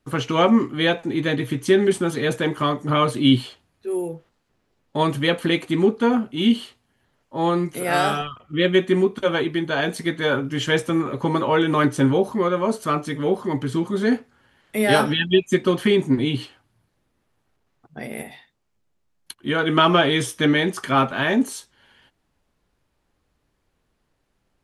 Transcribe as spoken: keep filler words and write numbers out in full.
verstorben werden, identifizieren müssen als erster im Krankenhaus? Ich. Du. Und wer pflegt die Mutter? Ich. Und äh, Ja, wer wird die Mutter? Weil ich bin der Einzige, der, die Schwestern kommen alle neunzehn Wochen oder was? zwanzig Wochen und besuchen sie. Ja, ja. wer wird sie dort finden? Ich. Oje. Ja, die Mama ist Demenzgrad eins.